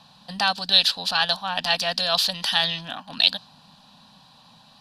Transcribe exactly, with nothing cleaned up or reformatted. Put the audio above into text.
大部队出发的话，大家都要分摊，然后每个